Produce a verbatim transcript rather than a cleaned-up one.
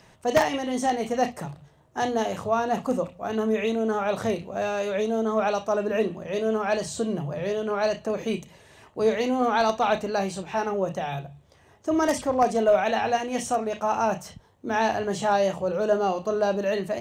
فدائما الإنسان يتذكر أن إخوانه كثر، وأنهم يعينونه على الخير، ويعينونه على طلب العلم، ويعينونه على السنة، ويعينونه على التوحيد، ويعينونه على طاعة الله سبحانه وتعالى. ثم نشكر الله جل وعلا على أن يسر لقاءات مع المشايخ والعلماء وطلاب العلم.